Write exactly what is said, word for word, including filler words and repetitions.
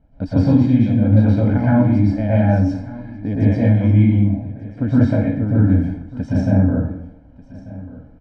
Association of Minnesota Counties has its annual meeting first, second, third of December.